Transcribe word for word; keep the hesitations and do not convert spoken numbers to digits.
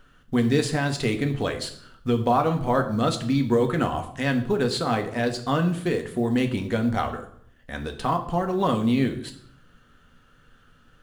When this has taken place, the bottom part must be broken off and put aside as unfit for making gunpowder, and the top part alone used.